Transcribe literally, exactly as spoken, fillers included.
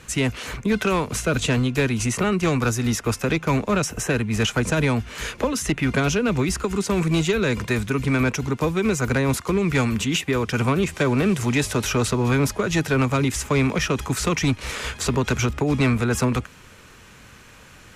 Jutro starcia Nigerii z Islandią, Brazylii z Kostaryką oraz Serbii ze Szwajcarią. Polscy piłkarze na boisko wrócą w niedzielę, gdy w drugim meczu grupowym zagrają z Kolumbią. Dziś biało-czerwoni w pełnym dwudziestoosobowym składzie trenowali w swoim ośrodku w Soczi. W sobotę przed południem wylecą do